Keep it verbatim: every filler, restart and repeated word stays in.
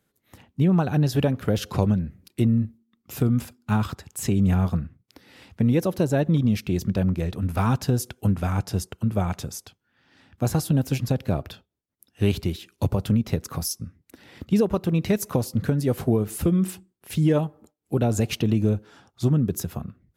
Nehmen wir mal an, es wird ein Crash kommen in fünf, acht, zehn Jahren. Wenn du jetzt auf der Seitenlinie stehst mit deinem Geld und wartest und wartest und wartest, was hast du in der Zwischenzeit gehabt? Richtig, Opportunitätskosten. Diese Opportunitätskosten können sich auf hohe fünf, vier oder sechsstellige Summen beziffern.